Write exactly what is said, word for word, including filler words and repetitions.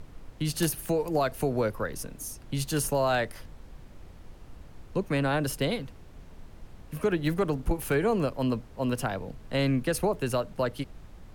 He's just for like for work reasons. He's just like, look, man, I understand. You've got to you've got to put food on the on the on the table, and guess what? There's like you.